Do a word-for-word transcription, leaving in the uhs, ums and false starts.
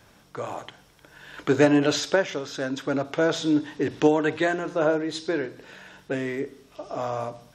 God. But then in a special sense, when a person is born again of the Holy Spirit, they are